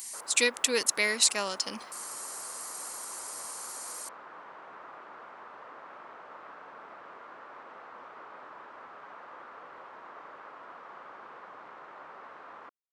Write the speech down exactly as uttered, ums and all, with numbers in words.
stripped to its bare skeleton.